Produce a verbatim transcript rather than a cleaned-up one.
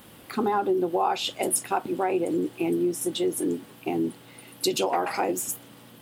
come out in the wash as copyright and, and usages and, and digital archives